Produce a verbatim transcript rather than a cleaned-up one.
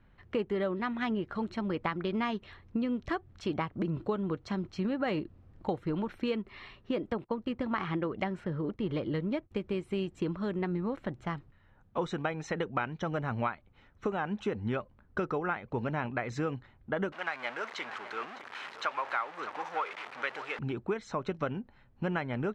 kể từ đầu năm hai nghìn không trăm mười tám đến nay, nhưng thấp chỉ đạt bình quân một trăm chín mươi bảy cổ phiếu một phiên. Hiện Tổng Công ty Thương mại Hà Nội đang sở hữu tỷ lệ lớn nhất tê tê giê chiếm hơn năm mươi mốt phần trăm. Ocean Bank sẽ được bán cho ngân hàng ngoại. Phương án chuyển nhượng, cơ cấu lại của Ngân hàng Đại Dương đã được Ngân hàng Nhà nước trình Thủ tướng. Trong báo cáo gửi Quốc hội về thực hiện nghị quyết sau chất vấn, Ngân hàng Nhà nước